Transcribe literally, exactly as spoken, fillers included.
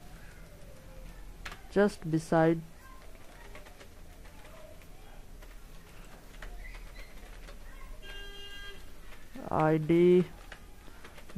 just beside I D